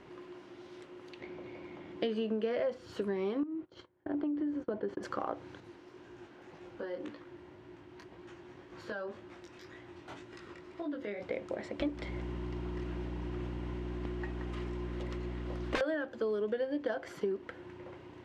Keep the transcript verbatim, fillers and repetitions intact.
is you can get a syringe. I think this is what this is called. But, so, hold the ferret there for a second. Fill it up with a little bit of the duck soup.